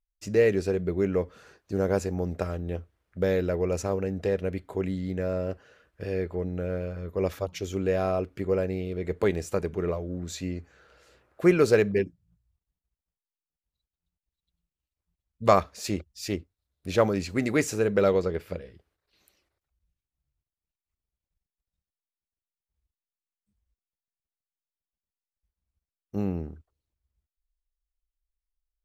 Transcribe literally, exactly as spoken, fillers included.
desiderio sarebbe quello di una casa in montagna, bella, con la sauna interna piccolina, eh, con, eh, con l'affaccio sulle Alpi, con la neve, che poi in estate pure la usi. Quello sarebbe... Va, sì, sì, diciamo di sì. Quindi questa sarebbe la cosa che farei. Mm.